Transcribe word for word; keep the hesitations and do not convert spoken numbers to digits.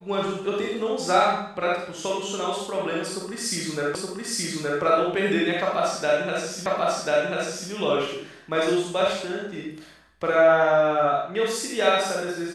eu tento não usar para tipo, solucionar os problemas que eu preciso, né? Que eu preciso, né? Para não perder minha capacidade de raciocínio, capacidade de raciocínio lógico. Mas eu uso bastante para me auxiliar, sabe? Às vezes